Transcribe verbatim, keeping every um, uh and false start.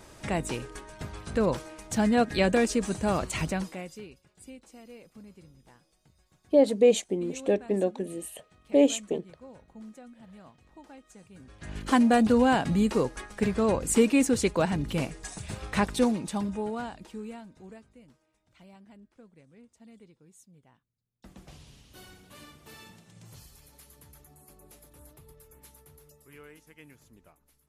까지 또 저녁 여덟 시부터 자정까지 세 차례 보내드립니다. Gerçi beş binmiş, dört bin dokuz yüz. beş bin. 공정하며 포괄적인 한반도와 미국 그리고 세계 소식과 함께 각종 정보와 교양 오락된 다양한 프로그램을 전해드리고 있습니다. 브이오에이 세계 뉴스입니다.